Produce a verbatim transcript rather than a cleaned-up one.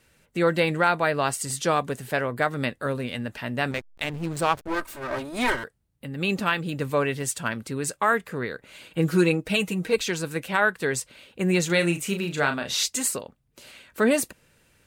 The ordained rabbi lost his job with the federal government early in the pandemic, and he was off work for a year. In the meantime, he devoted his time to his art career, including painting pictures of the characters in the Israeli T V drama Shtisel. For his